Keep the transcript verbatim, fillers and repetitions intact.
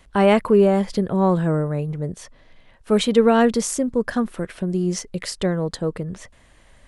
I acquiesced in all her arrangements, for she derived a simple comfort from these external tokens.